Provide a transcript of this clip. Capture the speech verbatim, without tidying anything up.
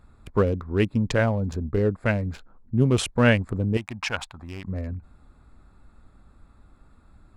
Spread raking talons and bared fangs, Numa sprang for the naked chest of the ape-man.